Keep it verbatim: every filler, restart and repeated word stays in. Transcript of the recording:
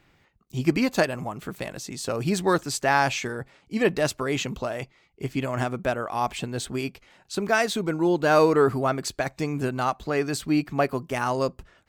he could be a tight end one for fantasy. So he's worth a stash or even a desperation play if you don't have a better option this week. Some guys who've been ruled out or who I'm expecting to not play this week: Michael Gallup